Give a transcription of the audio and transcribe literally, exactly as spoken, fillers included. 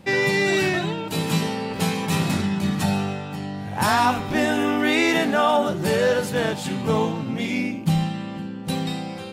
I've been reading all the letters that you wrote me.